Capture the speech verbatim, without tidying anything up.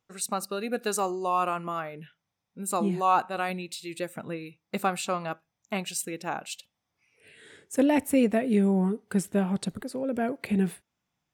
responsibility, but there's a lot on mine. There's a yeah. lot that I need to do differently if I'm showing up anxiously attached. So let's say that you, because the hot topic is all about kind of